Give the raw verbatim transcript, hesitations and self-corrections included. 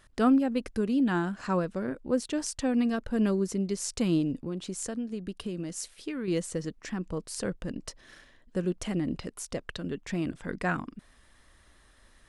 Doña Victorina, however, was just turning up her nose in disdain when she suddenly became as furious as a trampled serpent. The lieutenant had stepped on the train of her gown.